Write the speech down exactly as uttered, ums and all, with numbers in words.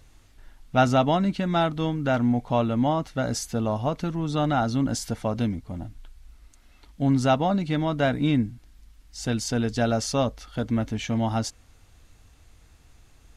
و زبانی که مردم در مکالمات و اصطلاحات روزانه از اون استفاده میکنند. اون زبانی که ما در این سلسله جلسات خدمت شما هست